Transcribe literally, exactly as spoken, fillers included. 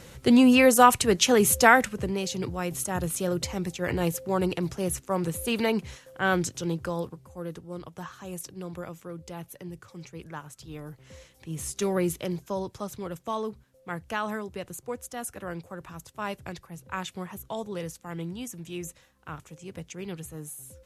The new year is off to a chilly start with a nationwide status yellow temperature and ice warning in place from this evening, and Donegal recorded one of the highest number of road deaths in the country last year. These stories in full plus more to follow. Mark Gallagher will be at the sports desk at around quarter past five, and Chris Ashmore has all the latest farming news and views after the obituary notices.